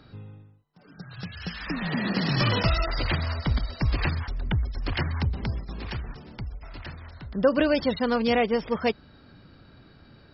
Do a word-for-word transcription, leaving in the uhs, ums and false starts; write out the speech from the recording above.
Добрий вечір, шановні радіослухачі.